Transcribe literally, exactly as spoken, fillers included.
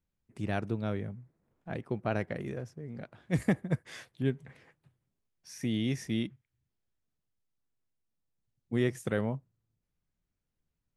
Tirar de un avión. Ahí con paracaídas, venga. Yo- Sí, sí, muy extremo.